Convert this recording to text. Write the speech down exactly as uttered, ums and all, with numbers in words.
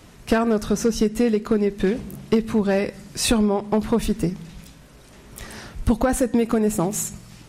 car notre société les connaît peu et pourrait sûrement en profiter. Pourquoi cette méconnaissance ?